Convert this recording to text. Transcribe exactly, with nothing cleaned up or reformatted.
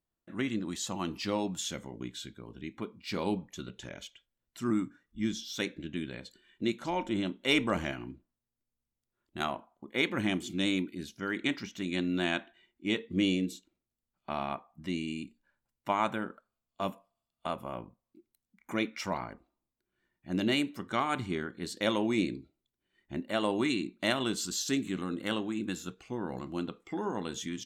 reading that we saw in Job several weeks ago, that he put Job to the test, through used Satan to do this. And he called to him Abraham. Now, Abraham's name is very interesting in that it means uh, the father of, of a great tribe. And the name for God here is Elohim. And Elohim, El is the singular and Elohim is the plural. And when the plural is used,